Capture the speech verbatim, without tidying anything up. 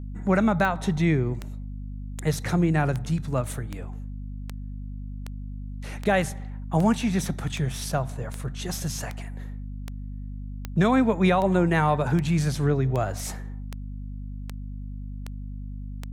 what I'm about to do is coming out of deep love for you. Guys, I want you just to put yourself there for just a second. Knowing what we all know now about who Jesus really was.